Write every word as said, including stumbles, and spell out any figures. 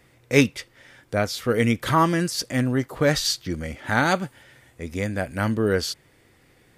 eight. That's for any comments and requests you may have. Again, that number is